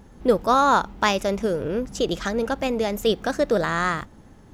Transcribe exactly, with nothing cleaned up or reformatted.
หนูก็ไปจนถึงฉีดอีกครั้งหนึ่งก็เป็นเดือนสิบก็คือตุลา